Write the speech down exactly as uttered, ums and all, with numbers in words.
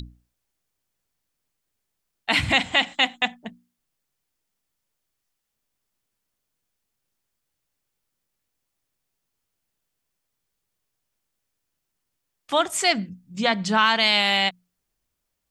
Forse viaggiare